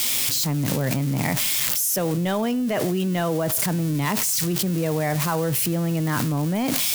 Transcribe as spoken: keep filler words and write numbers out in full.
time that we're in there. So knowing that we know what's coming next, we can be aware of how we're feeling in that moment